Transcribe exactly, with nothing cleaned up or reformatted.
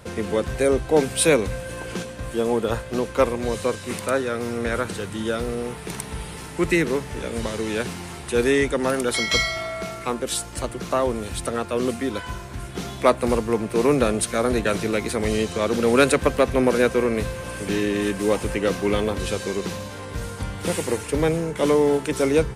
Ini buat Telkomsel yang udah nuker motor kita yang merah jadi yang putih bro, yang baru ya. Jadi kemarin udah sempet hampir satu tahun ya, setengah tahun lebih lah. Plat nomor belum turun dan sekarang diganti lagi sama unit baru. Mudah-mudahan cepat plat nomornya turun nih, di dua atau tiga bulan lah bisa turun. Nah bro, cuman kalau kita lihat